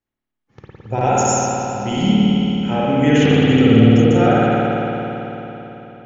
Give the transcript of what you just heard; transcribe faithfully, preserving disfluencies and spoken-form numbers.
Was? Wie? Haben wir schon wieder Muttertag?